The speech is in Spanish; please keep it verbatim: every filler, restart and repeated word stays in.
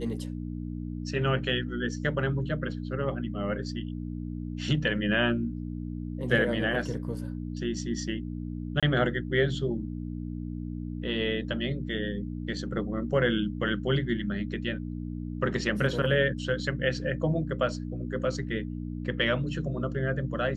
bien hecha. Sí, no, es que es que ponen mucha presión sobre los animadores y, y terminan, Entregando terminan así. cualquier cosa. Sí, sí, sí. No, y mejor que cuiden su, eh, también que, que se preocupen por el, por el público y la imagen que tienen. Porque siempre Estoy de acuerdo. suele, suele- es, es común que pase, es común que pase que, que pega mucho como una primera temporada y